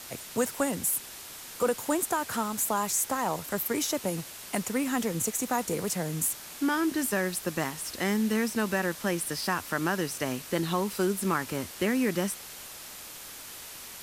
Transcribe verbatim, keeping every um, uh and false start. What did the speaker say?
with Quince. Go to quince.com slash style for free shipping and three sixty-five day returns. Mom deserves the best, and there's no better place to shop for Mother's Day than Whole Foods Market. They're your destination.